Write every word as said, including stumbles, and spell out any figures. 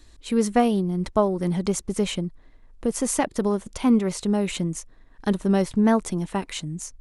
She was vain and bold in her disposition, but susceptible of the tenderest emotions and of the most melting affections.